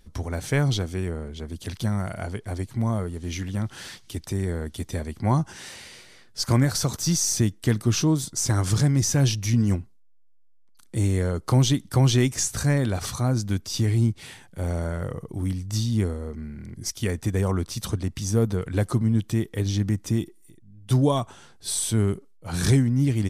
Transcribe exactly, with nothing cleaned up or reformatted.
Pour la faire, j'avais, euh, j'avais quelqu'un avec, avec moi, il y avait Julien qui était, euh, qui était avec moi. Ce qu'en est ressorti, c'est quelque chose, c'est un vrai message d'union. Et euh, quand, j'ai, quand j'ai extrait la phrase de Thierry euh, où il dit, euh, ce qui a été d'ailleurs le titre de l'épisode, la communauté L G B T doit se réunir, il